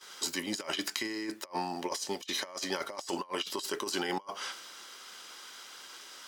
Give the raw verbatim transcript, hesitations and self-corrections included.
pozitivní zážitky, tam vlastně přichází nějaká sounáležitost jako s jinýma